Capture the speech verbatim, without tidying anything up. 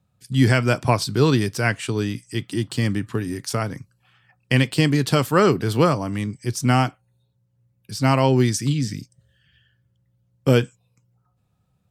you have that possibility, it's actually, it, it can be pretty exciting. And it can be a tough road as well. I mean, it's not, it's not always easy. But